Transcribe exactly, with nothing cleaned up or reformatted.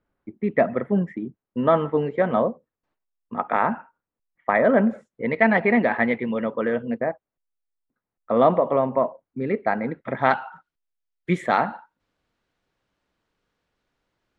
tidak berfungsi, non-fungsional, maka violence ini kan akhirnya nggak hanya dimonopoli oleh negara. Kelompok-kelompok militan ini berhak bisa